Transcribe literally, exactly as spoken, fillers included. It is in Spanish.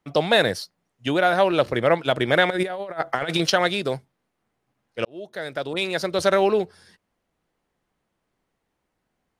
Phantom Menace, yo hubiera dejado los primeros, la primera media hora a Anakin chamaquito, que lo buscan en Tatooine y hacen todo ese revolú.